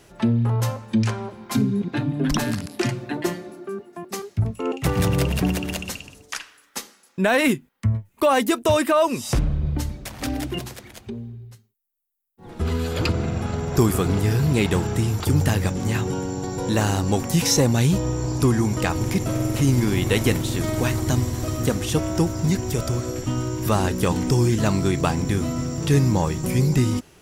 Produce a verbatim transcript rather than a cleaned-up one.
Này, có ai giúp tôi không? Tôi vẫn nhớ ngày đầu tiên chúng ta gặp nhau. Là một chiếc xe máy. Tôi luôn cảm kích khi người đã dành sự quan tâm, chăm sóc tốt nhất cho tôi và chọn tôi làm người bạn đường trên mọi chuyến đi.